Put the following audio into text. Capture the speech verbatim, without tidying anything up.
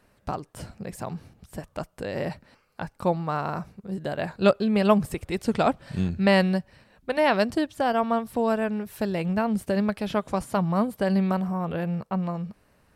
ballt liksom, sätt att, eh, att komma vidare. L- mer långsiktigt såklart. Mm. Men, men även typ så här om man får en förlängd anställning, man kanske har kvar samma anställning, man har en annan